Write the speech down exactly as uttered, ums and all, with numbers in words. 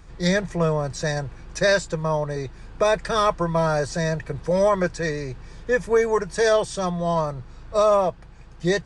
influence and testimony, but compromise and conformity. If we were to tell someone, up, get